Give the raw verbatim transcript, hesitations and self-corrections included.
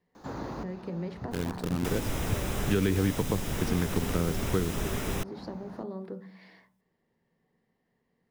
Era o quê? Mês passado. El San Andreas. Yo le dije a mi papá que se me compraba ese juego. Eles estavam falando